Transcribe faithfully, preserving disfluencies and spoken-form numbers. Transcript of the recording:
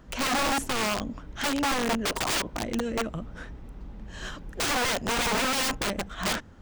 แค่ให้ซองให้เงินแล้วก็ออกไปเลยเหรอทำแบบนี้ไม่ได้ไปอะค่ะ